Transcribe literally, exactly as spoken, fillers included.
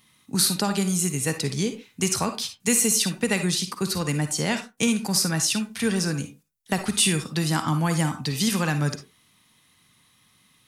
où sont organisés des ateliers, des trocs, des sessions pédagogiques autour des matières et une consommation plus raisonnée. La couture devient un moyen de vivre la mode